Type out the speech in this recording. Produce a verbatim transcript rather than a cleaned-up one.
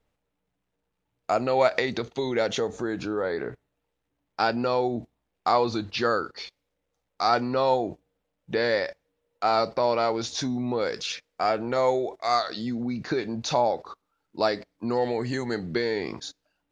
I know I ate the food out your refrigerator. I know I was a jerk. I know that I thought I was too much. I know I, you we couldn't talk like normal human beings.